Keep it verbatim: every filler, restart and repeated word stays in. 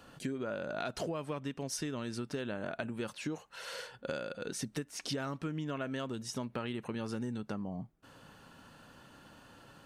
que bah, à trop avoir dépensé dans les hôtels à, à l'ouverture, euh, c'est peut-être ce qui a un peu mis dans la merde Disneyland Paris les premières années notamment.